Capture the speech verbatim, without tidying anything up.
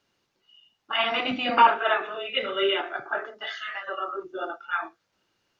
Mae angen iddi ymarfer am flwyddyn o leiaf ac wedyn dechrau meddwl am lwyddo yn y prawf.